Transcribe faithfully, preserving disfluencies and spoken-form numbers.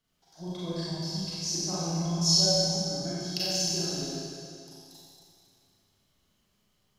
proto-atlantique sépare le monde ancien du couple Baltica-Sibérien.